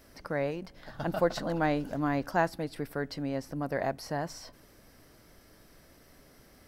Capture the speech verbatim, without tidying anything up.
grade. Unfortunately, my, my classmates referred to me as the Mother Abscess.